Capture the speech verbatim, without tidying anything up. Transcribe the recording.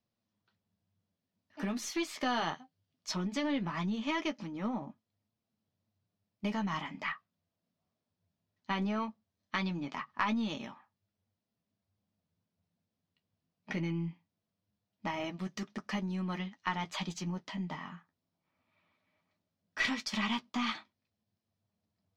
그럼 스위스가 전쟁을 많이 해야겠군요. 내가 말한다. 아니요, 아닙니다. 아니에요. 그는 나의 무뚝뚝한 유머를 알아차리지 못한다. 그럴 줄 알았다.